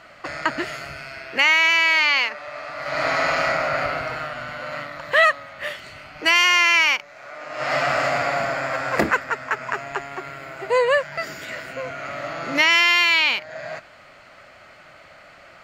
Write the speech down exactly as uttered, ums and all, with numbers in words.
Nè. Nè. Nè.